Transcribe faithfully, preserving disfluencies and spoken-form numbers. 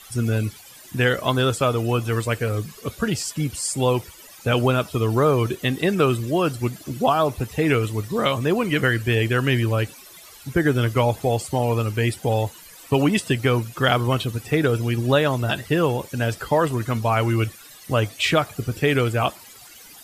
and then there on the other side of the woods there was like a, a pretty steep slope that went up to the road, and in those woods would wild potatoes would grow, and they wouldn't get very big. They're maybe like bigger than a golf ball, smaller than a baseball. But we used to go grab a bunch of potatoes and we'd lay on that hill, and as cars would come by, we would like chuck the potatoes out